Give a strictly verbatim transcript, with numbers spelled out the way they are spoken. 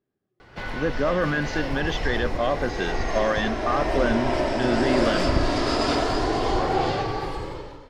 The government's administrative offices are in Auckland, New Zealand.